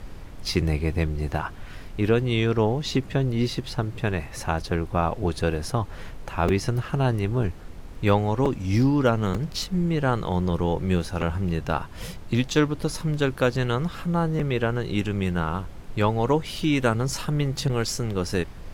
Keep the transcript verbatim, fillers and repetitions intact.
지내게 됩니다. 이런 이유로 시편 이십삼 편의 사 절과 오 절에서 다윗은 하나님을 영어로 you라는 친밀한 언어로 묘사를 합니다. 일 절부터 삼 절까지는 하나님이라는 이름이나 영어로 he라는 삼인칭을 쓴 것에